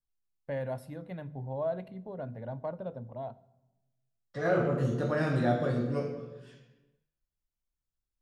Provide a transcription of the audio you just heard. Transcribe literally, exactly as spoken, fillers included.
pero ha sido quien empujó al equipo durante gran parte de la temporada. Claro, porque si te pones a mirar, por ejemplo,